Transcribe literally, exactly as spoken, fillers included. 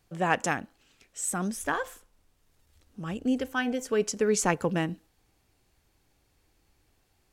that done. Some stuff might need to find its way to the recycle bin.